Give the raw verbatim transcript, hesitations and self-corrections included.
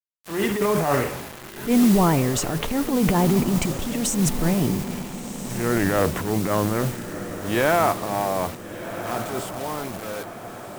Three below target. Thin wires are carefully guided into Peterson's brain. You already got a probe down there? Yeah, uh, not just one, but